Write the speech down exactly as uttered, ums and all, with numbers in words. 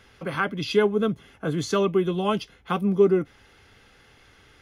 I'll be happy to share with them as we celebrate the launch, have them go to